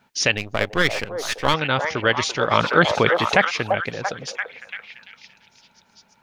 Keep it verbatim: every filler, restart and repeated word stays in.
sending vibrations strong enough to register on earthquake detection mechanisms.